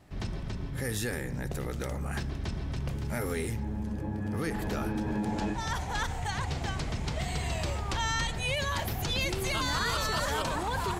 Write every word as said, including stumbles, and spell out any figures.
Хозяин этого дома. А вы? Вы кто? Они нас съедят!